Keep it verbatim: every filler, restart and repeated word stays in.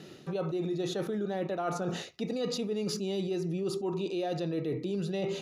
भी आप देख लीजिए शेफील्ड यूनाइटेड, आर्सेनल, कितनी अच्छी विनिंग्स की हैं ये व्यू स्पोर्ट की एआई जनरेटेड टीम्स ने।